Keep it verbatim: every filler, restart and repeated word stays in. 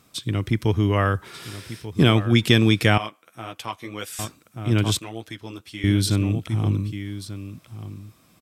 you know, people who are, you know, people who you know, are, week in, week out, uh, talking with, uh, you know, just normal people in the pews and normal people um, in the pews and, um,